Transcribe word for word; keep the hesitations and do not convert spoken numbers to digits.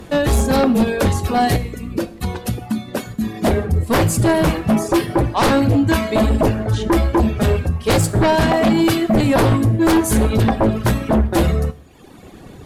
Summer's play, her footsteps on the beach, kissed by the open sea.